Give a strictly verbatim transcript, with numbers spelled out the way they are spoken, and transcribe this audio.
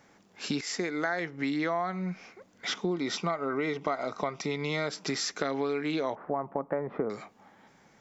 He said life beyond school is not a race but a continuous discovery of one's potential